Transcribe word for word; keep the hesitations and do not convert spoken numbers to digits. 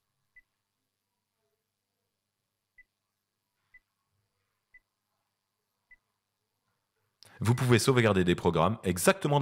Vous pouvez sauvegarder des programmes exactement